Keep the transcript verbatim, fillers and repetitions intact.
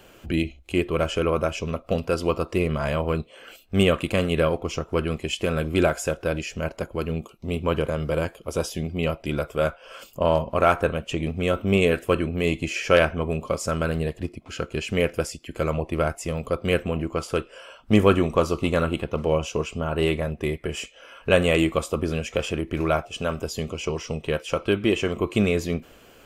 két órás előadásomnak pont ez volt a témája, hogy mi, akik ennyire okosak vagyunk, és tényleg világszerte elismertek vagyunk, mi magyar emberek az eszünk miatt, illetve a, a rátermettségünk miatt, miért vagyunk mégis saját magunkkal szemben ennyire kritikusak, és miért veszítjük el a motivációnkat, miért mondjuk azt, hogy mi vagyunk azok, igen, akiket a balsors már régen tép, és lenyeljük azt a bizonyos keserű pirulát, és nem teszünk a sorsunkért, stb. És amikor kinézünk